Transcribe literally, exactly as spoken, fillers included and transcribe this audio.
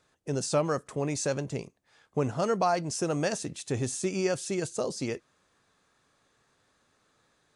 in the summer of twenty seventeen, when Hunter Biden sent a message to his C E F C associate